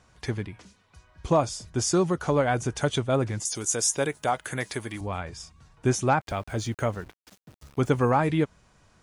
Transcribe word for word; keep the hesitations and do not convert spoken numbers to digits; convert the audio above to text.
Connectivity. Plus, the silver color adds a touch of elegance to its aesthetic. Connectivity-wise, this laptop has you covered. With a variety of